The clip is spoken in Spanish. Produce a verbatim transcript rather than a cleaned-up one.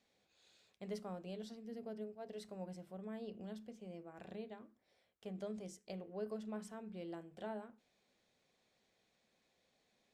Entonces, cuando tiene los asientos de cuatro en cuatro es como que se forma ahí una especie de barrera, que entonces el hueco es más amplio en la entrada